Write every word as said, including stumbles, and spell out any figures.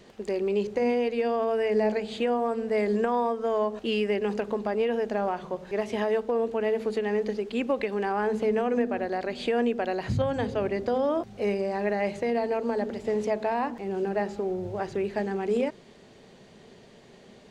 del Ministerio, de la región, del nodo y de nuestros compañeros de trabajo. Gracias a Dios podemos poner en funcionamiento este equipo, que es un avance enorme para la región y para la zona sobre todo. Eh, agradecer a Norma la presencia acá en honor a su, a su hija Ana María.